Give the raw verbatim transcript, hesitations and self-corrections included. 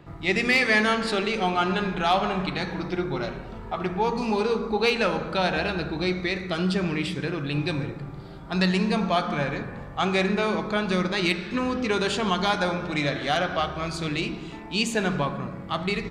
எதுவுமே வேணான்னு சொல்லி அவங்க அண்ணன் ராவணன் கிட்ட கொடுத்துட்டு போறாரு. அப்படி போகும்போது குகையில உட்காராரு. அந்த குகை பேர் தஞ்ச முனீஸ்வரர். ஒரு லிங்கம் இருக்கு. அந்த லிங்கம் பார்க்குறாரு. அங்க இருந்த உட்காந்தவர் தான் எட்நூத்தி இருபது வருஷம் மகாதவம் புரிகிறார். யாரை பார்க்கணும்னு சொல்லி ஈசனை பார்க்கணும். அப்படி இருக்கு